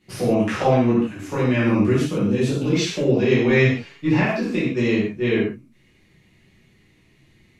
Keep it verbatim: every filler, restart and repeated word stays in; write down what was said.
for Collingwood, Fremantle and Brisbane, there's at least four there where you'd have to think they're, they're